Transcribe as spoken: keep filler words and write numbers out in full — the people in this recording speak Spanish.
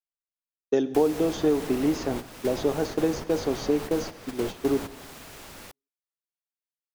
Del boldo se utilizan las hojas frescas o secas y los frutos.